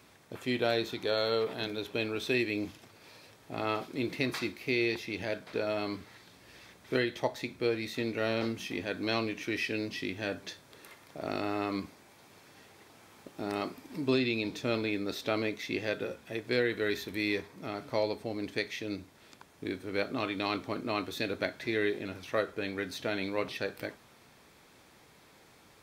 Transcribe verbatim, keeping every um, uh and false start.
a few days ago and has been receiving uh, intensive care. She had um, very toxic birdie syndrome, she had malnutrition, she had um, uh, bleeding internally in the stomach, she had a, a very, very severe uh, coliform infection with about ninety-nine point nine percent of bacteria in her throat being red staining rod-shaped bacteria.